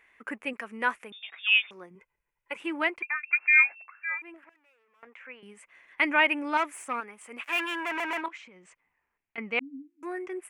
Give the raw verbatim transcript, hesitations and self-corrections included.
who could think of nothing but England, that he went to carving her name on trees, and writing love sonnets and hanging them in bushes, and there in England